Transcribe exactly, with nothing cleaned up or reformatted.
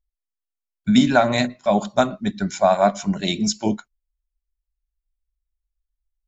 Wie lange braucht man mit dem Fahrrad von Regensburg